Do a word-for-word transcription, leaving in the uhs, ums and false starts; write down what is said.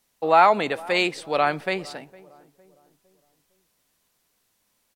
allow me to face what I'm facing.